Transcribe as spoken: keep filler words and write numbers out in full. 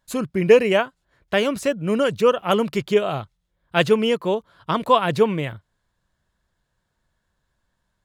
ᱩᱥᱩᱞ ᱯᱤᱸᱰᱟᱹ ᱨᱮᱭᱟᱜ ᱛᱟᱭᱚᱢ ᱥᱮᱫ ᱱᱩᱱᱟᱹᱜ ᱡᱳᱨ ᱟᱞᱚᱢ ᱠᱤᱠᱭᱟᱹᱜᱼᱟ ᱾ ᱟᱸᱡᱚᱢᱤᱭᱟᱹ ᱠᱚ ᱟᱢ ᱠᱚ ᱟᱸᱡᱚᱢ ᱢᱮᱭᱟ ᱾